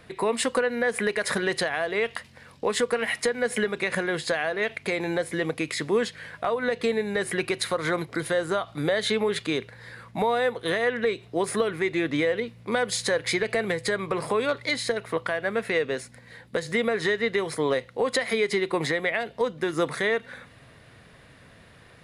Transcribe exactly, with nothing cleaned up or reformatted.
لكم شكرا الناس اللي كتخلي تعاليق، وشكرا حتى الناس اللي ما كيخليوش تعاليق. كاين الناس اللي ما كيكتبوش اولا كاين الناس اللي كيتفرجوا من التلفازه، ماشي مشكل. المهم غير اللي وصلوا الفيديو ديالي ما باشتركش، اذا كان مهتم بالخيول اشترك في القناه ما فيها باس باش ديما الجديد يوصل ليه. وتحياتي لكم جميعا ودوزوا بخير.